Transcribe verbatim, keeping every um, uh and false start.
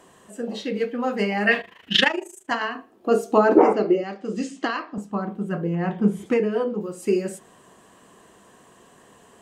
A Sanduicheria Primavera já está com as portas abertas, está com as portas abertas, esperando vocês.